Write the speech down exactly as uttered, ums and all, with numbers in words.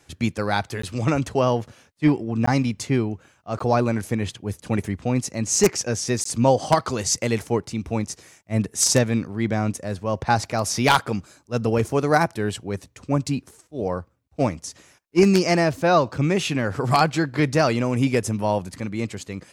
beat the Raptors one on twelve to ninety-two. Uh, Kawhi Leonard finished with twenty-three points and six assists. Mo Harkless added fourteen points and seven rebounds as well. Pascal Siakam led the way for the Raptors with twenty-four points. In the N F L, Commissioner Roger Goodell, you know, when he gets involved, it's going to be interesting.